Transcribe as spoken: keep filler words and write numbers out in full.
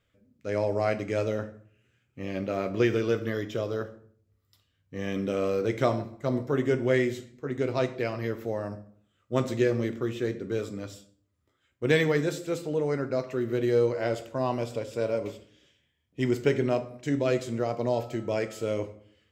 They all ride together, and uh, I believe they live near each other. And uh, they come come a pretty good ways, pretty good hike down here for them. Once again, we appreciate the business. But anyway, this is just a little introductory video. As promised, I said I was he was picking up two bikes and dropping off two bikes, so